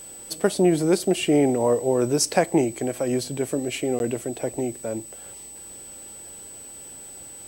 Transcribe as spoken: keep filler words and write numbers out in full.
this person used this machine or, or this technique, and if I used a different machine or a different technique, then